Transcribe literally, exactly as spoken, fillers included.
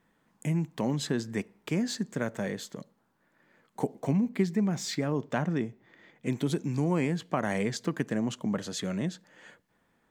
Entonces, ¿de qué se trata esto? ¿Cómo que es demasiado tarde? Entonces, ¿no es para esto que tenemos conversaciones?